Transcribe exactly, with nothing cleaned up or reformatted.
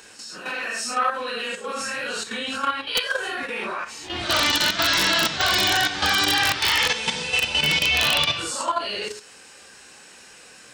So I got snarl that gets one second of screen time, it does everything right. The song is